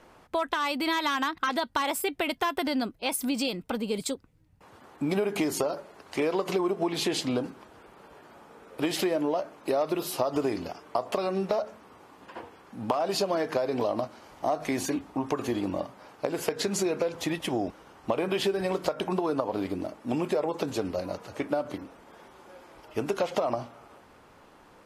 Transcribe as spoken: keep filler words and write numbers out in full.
റിപ്പോർട്ടായതിനാലാണ് അത് പരസ്യപ്പെടുത്താത്തതെന്നും എസ് വിജയൻ പ്രതികരിച്ചു. ഇങ്ങനൊരു കേസ് കേരളത്തിലെ ഒരു പോലീസ് സ്റ്റേഷനിലും രജിസ്റ്റർ ചെയ്യാനുള്ള യാതൊരു സാധ്യതയില്ല. അത്ര കണ്ട ബാലിശമായ കാര്യങ്ങളാണ് ആ കേസിൽ ഉൾപ്പെടുത്തിയിരിക്കുന്നത്. അതിൽ സെക്ഷൻസ് കേട്ടാൽ ചിരിച്ചു പോകും. മറിയം റഷീദെ ഞങ്ങൾ തട്ടിക്കൊണ്ടുപോയെന്നാണ് പറഞ്ഞിരിക്കുന്നത്. മുന്നൂറ്റി അറുപത്തഞ്ചുണ്ട് അതിനകത്ത് കിഡ്നാപ്പിംഗ്. എന്ത് കഷ്ടമാണ്.